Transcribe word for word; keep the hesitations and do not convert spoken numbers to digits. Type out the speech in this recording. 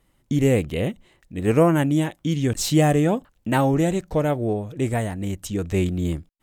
Irenge nĩ rĩronania irio ciarĩo na ũrĩa rĩkoragwo rĩgayanĩtio thĩinĩ.